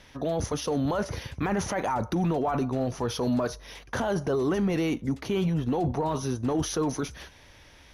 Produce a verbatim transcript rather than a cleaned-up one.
going for so much. Matter of fact, I do know why they going for so much. Cause the limited, you can't use no bronzes, no silvers.